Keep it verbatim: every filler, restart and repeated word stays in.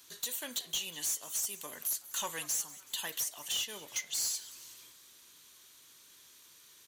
A different genus of seabirds covering some types of shearwaters.